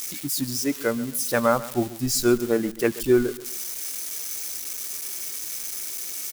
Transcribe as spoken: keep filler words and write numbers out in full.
utilisé comme médicament pour dissoudre les calculs